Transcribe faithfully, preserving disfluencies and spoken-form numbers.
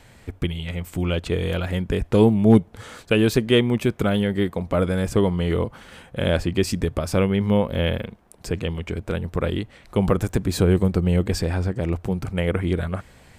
espinillas en Full H D a la gente. Es todo un mood. O sea, yo sé que hay muchos extraños que comparten esto conmigo. Eh, así que si te pasa lo mismo, eh, sé que hay muchos extraños por ahí. Comparte este episodio con tu amigo que se deja sacar los puntos negros y granos.